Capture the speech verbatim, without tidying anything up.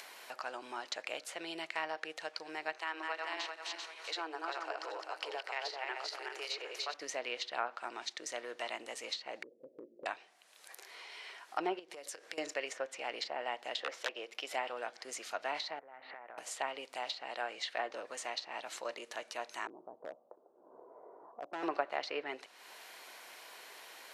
alkalommal csak egy személynek állapítható meg a támogatás, és annak adható, aki lakásának a fűtését és a tüzelésre alkalmas tüzelőberendezéssel biztosítja. A megítélt pénzbeli szociális ellátás összegét kizárólag tűzifa vásárlására, szállítására és feldolgozására fordíthatja a támogatott. A támogatás évente